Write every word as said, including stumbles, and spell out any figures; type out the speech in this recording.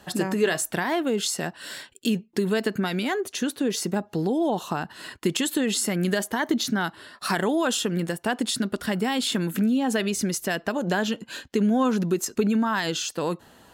что да. ты расстраиваешься, и ты в этот момент чувствуешь себя плохо, ты чувствуешь себя недостаточно хорошим, недостаточно подходящим, вне зависимости от того, даже ты, может быть, понимаешь, что